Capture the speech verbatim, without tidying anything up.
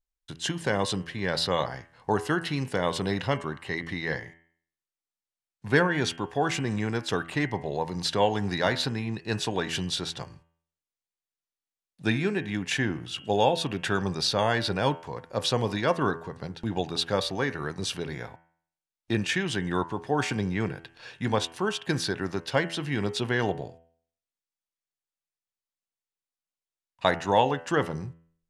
to two thousand P S I or thirteen thousand eight hundred K P A. Various proportioning units are capable of installing the Icynene insulation system. The unit you choose will also determine the size and output of some of the other equipment we will discuss later in this video. In choosing your proportioning unit, you must first consider the types of units available: hydraulic-driven,